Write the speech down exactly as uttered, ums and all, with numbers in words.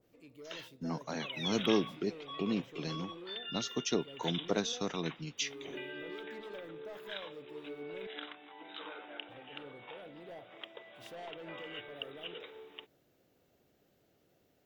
No a jakmile byl byt plný plynu, naskočil kompresor ledničky.